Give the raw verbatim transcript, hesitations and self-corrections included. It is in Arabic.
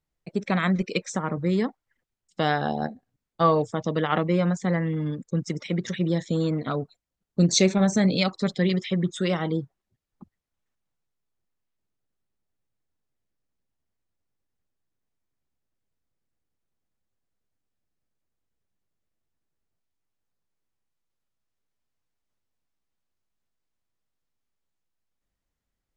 اكيد كان عندك اكس عربيه. ف اه فطب العربيه مثلا كنت بتحبي تروحي بيها فين، او كنت شايفه مثلا ايه اكتر طريق بتحبي تسوقي عليه؟